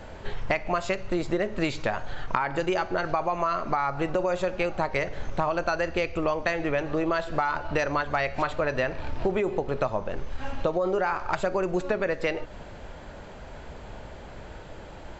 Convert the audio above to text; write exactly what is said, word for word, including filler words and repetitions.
এক মাসে ত্রিশ দিনে ত্রিশটা। আর যদি আপনার বাবা মা বা বৃদ্ধ বয়সের কেউ থাকে তাহলে তাদেরকে একটু লং টাইম দিবেন, দুই মাস বা দেড় মাস বা এক মাস করে দেন, খুবই উপকৃত হবেন। তো বন্ধুরা, আশা করি বুঝতে পেরেছেন।